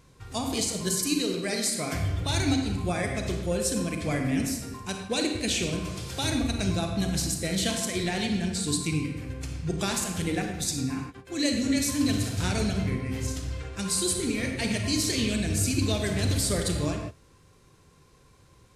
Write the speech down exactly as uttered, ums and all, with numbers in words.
Office of the Civil Registrar para mag-inquire patungkol sa mga requirements at kwalifikasyon para makatanggap ng asistensya sa ilalim ng Sustenir. Bukas ang kanilang opisina mula Lunes hanggang sa araw ng Biyernes. Ang Sustenir ay hatid sa inyo ng City Government of Sorsogon